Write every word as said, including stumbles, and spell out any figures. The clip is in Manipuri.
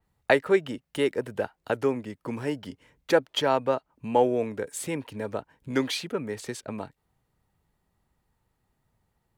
ꯑꯩꯈꯣꯏꯒꯤ ꯀꯦꯛ ꯑꯗꯨꯗ ꯑꯗꯣꯝꯒꯤ ꯀꯨꯝꯍꯩꯒꯤ ꯆꯞ ꯆꯥꯕ ꯃꯑꯣꯡꯗ ꯁꯦꯝꯈꯤꯅꯕ ꯅꯨꯡꯁꯤꯕ ꯃꯦꯁꯦꯖ ꯑꯃ